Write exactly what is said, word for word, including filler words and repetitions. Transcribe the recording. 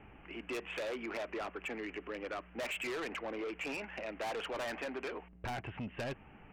he did say you have the opportunity to bring it up next year in twenty eighteen, and that is what I intend to do. Patterson said